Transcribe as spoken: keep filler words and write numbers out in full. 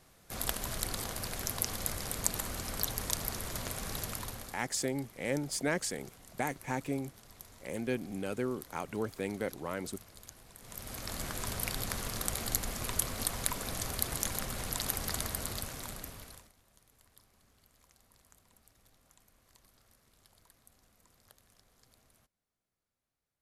Axing and snacksing, backpacking, and another outdoor thing that rhymes with